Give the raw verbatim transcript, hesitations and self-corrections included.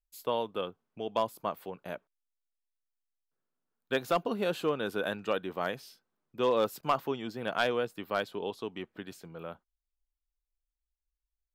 install the mobile smartphone app. The example here shown is an Android device, though a smartphone using an iOS device will also be pretty similar.